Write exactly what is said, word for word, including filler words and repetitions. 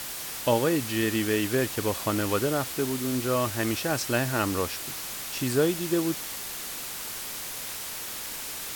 آقای جری ویور که با خانواده رفته بود اونجا همیشه اسلحه همراهش بود. چیزایی دیده بود